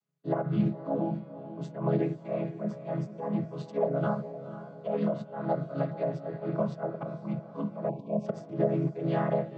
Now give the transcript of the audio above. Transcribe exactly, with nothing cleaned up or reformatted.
La Virgo, usted muere que pues que está dispusiéndola. E lo standard per la chiesa e poi consacra qui tutta la chiesa si deve impegnare